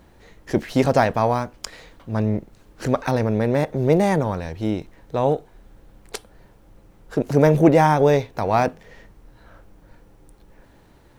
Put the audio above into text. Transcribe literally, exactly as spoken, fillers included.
คือพี่เข้าใจป่ะว่ามันคืออะไรมันไม่ไม่ไม่แน่นอนเลยพี่แล้วคือคือแม่งพูดยากเว้ยแต่ว่า